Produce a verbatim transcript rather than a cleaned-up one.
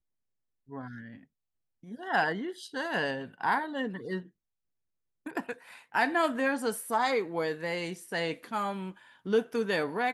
Right. Yeah, you should. Ireland is I know there's a site where they say come look through their